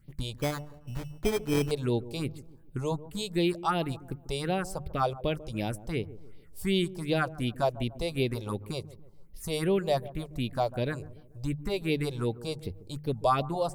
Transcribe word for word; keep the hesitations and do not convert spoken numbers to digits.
टीका दित्ते गेदे लोकें च रोकी गेई हर इक तेरां अस्पताल भर्तियें आस्तै फी इक ज्हार टीका दित्ते गेदे लोकें च सेरो नेगेटिव टीकाकरण दित्ते गेदे लोकें च इक बाद्धू